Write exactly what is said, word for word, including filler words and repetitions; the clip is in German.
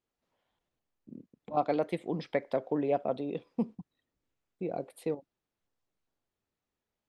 War relativ unspektakulärer, die die Aktion.